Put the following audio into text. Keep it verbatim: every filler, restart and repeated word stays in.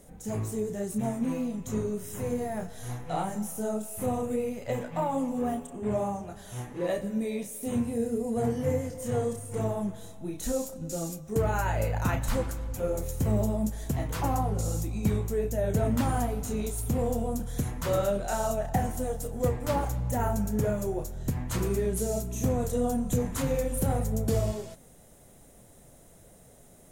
Takes you, there's no need to fear. I'm so sorry it all went wrong. Let me sing you a little song. We took the bride, I took her form, and all of you prepared a mighty swarm. But our efforts were brought down low. Tears of joy turned to tears of woe.